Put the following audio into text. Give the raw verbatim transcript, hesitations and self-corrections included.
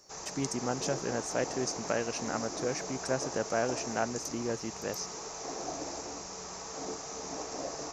Spielt die Mannschaft in der zweithöchsten bayerischen Amateurspielklasse der Bayerischen Landesliga Südwest.